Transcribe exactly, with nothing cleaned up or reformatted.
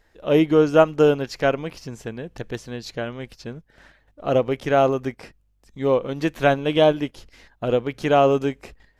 Ayı Gözlem Dağı'na çıkarmak için seni, tepesine çıkarmak için araba kiraladık. Yo, önce trenle geldik. Araba kiraladık.